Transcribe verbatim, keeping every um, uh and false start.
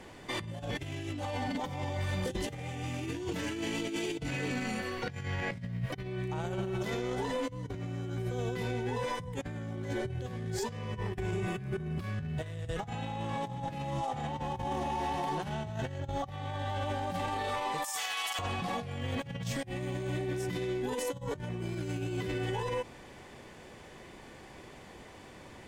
There'll be no more the day you leave. I love you, beautiful girl, and it don't seem to be at all, not at all. It's in a trance, we're so happy.